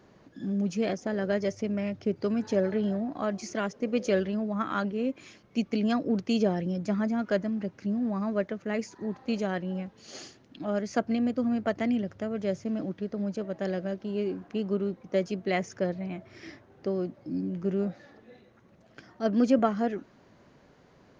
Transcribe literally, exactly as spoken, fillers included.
मुझे ऐसा लगा जैसे मैं खेतों में चल रही हूँ और जिस रास्ते पे चल रही हूँ वहाँ आगे तितलियाँ उड़ती जा रही हैं, जहाँ-जहाँ कदम रख रही हूँ वहाँ बटरफ्लाइज़ उड़ती जा रही हैं। और सपने में तो हमें पता नहीं लगता, पर जैसे मैं उठी तो मुझे पता लगा कि ये कि गुरु पिताजी ब्लेस कर रहे हैं। तो गुरु और मुझे बाहर